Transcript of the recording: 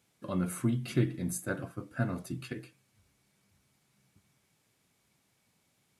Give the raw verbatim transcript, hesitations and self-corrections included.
On a free kick instead of a penalty kick.